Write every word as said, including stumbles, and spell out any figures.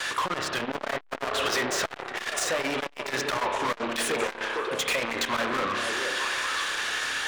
Coniston, no one else was inside, save Ada's dark-robed figure, which came into my room.